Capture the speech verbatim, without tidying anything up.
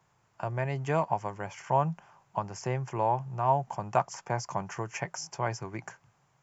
A manager of a restaurant on the same floor now conducts pest control checks twice a week